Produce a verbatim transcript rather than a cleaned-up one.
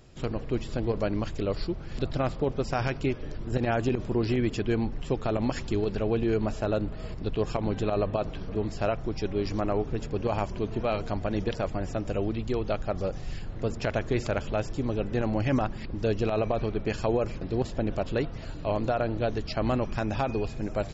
نقطو چې څنګه ور باندې مخکې لاړ شو د ترانسپورت په ساحه کې ځینې عاجل پروژې وي چې دوی څو کاله مخکې ودرولې، مثلا د تورخم او جلال آباد دوم سړک چې دوی ژمنه وکړه چې په دوه هفتو کې به کمپنۍ بیرته افغانستان ته راولېږي او دا کار به په چټکۍ سره خلاص کړي. مګر ډېره مهمه د جلال آباد او د پېښور د وسپنې پټلۍ او همدارنګه د چمن او قندهار د وسپنې پټلۍ